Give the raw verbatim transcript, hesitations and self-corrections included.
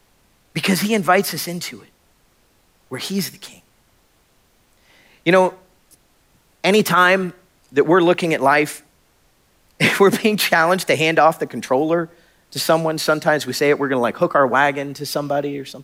because he invites us into it, where he's the king. You know, anytime that we're looking at life, if we're being challenged to hand off the controller to someone, sometimes we say it, we're gonna like hook our wagon to somebody or something.